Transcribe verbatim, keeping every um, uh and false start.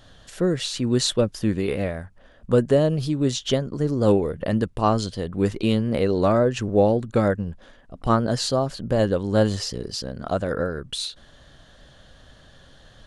First he was swept through the air, but then he was gently lowered and deposited within a large walled garden upon a soft bed of lettuces and other herbs.